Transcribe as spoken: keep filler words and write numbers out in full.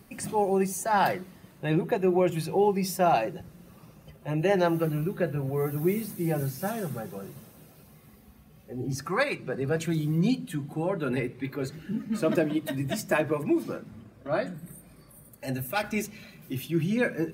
explore all this side. And I look at the words with all this side. And then I'm going to look at the word with the other side of my body. And it's great, but eventually you need to coordinate because sometimes you need to do this type of movement, right? And the fact is, if you hear